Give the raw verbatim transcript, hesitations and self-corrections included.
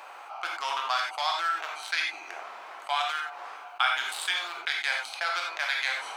but go to my father and say to him, Father, I have sinned against heaven and against